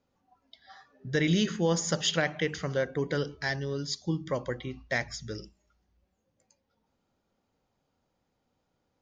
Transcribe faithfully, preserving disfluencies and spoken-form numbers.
The relief was subtracted from the total annual school property tax bill.